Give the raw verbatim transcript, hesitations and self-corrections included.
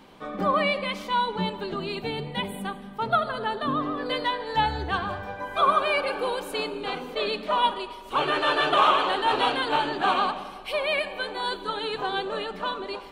Fa la la la la la la la la la.